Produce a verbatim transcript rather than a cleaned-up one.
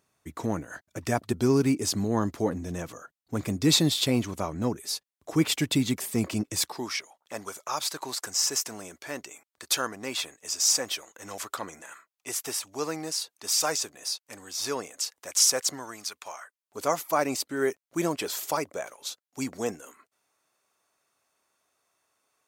Corner, adaptability is more important than ever. When conditions change without notice, quick strategic thinking is crucial. And with obstacles consistently impending, determination is essential in overcoming them. It's this willingness, decisiveness, and resilience that sets Marines apart. With our fighting spirit, we don't just fight battles, we win them.